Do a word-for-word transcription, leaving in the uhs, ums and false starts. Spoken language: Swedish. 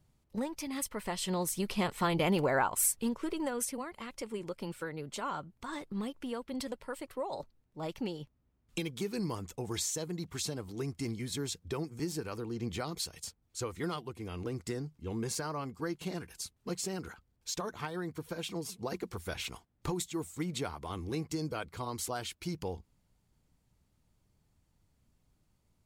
LinkedIn has professionals you can't find anywhere else, including those who aren't actively looking for a new job, but might be open to the perfect role, like me. In a given month, over seventy percent of LinkedIn users don't visit other leading job sites. So if you're not looking on LinkedIn, you'll miss out on great candidates, like Sandra. Start hiring professionals like a professional. Post your free job on linkedin dot com slash people.